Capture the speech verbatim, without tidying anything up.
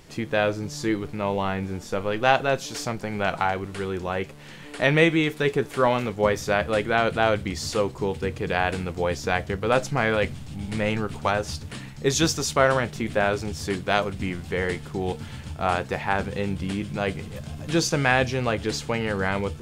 two thousand suit with no lines and stuff like that. That's just something that I would really like. And maybe if they could throw in the voice act, like that, that would be so cool if they could add in the voice actor. But that's my like main request. It's just the Spider-Man two thousand suit. That would be very cool uh, to have indeed. Like, just imagine like just swinging around with